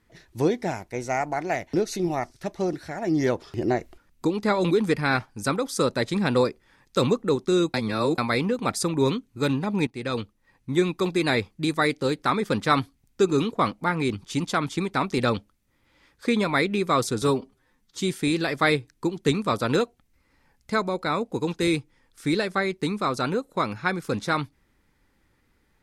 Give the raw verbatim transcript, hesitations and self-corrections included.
với cả cái giá bán lẻ nước sinh hoạt thấp hơn khá là nhiều hiện nay. Cũng theo ông Nguyễn Việt Hà, Giám đốc Sở Tài chính Hà Nội, tổng mức đầu tư của nhà máy nước mặt sông Đuống gần năm nghìn tỷ đồng, nhưng công ty này đi vay tới tám mươi phần trăm, tương ứng khoảng ba nghìn chín trăm chín mươi tám tỷ đồng. Khi nhà máy đi vào sử dụng, chi phí lãi vay cũng tính vào giá nước. Theo báo cáo của công ty, phí lãi vay tính vào giá nước khoảng hai mươi phần trăm.